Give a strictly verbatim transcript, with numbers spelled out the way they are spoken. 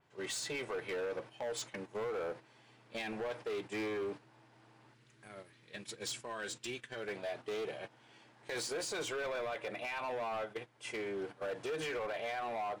receiver here, the pulse converter, and what they do uh, in, as far as decoding that data. Because this is really like an analog to, or a digital to analog